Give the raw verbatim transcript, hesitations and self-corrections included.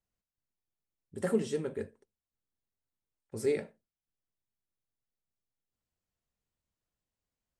بتاكل الجيم بجد. فظيع.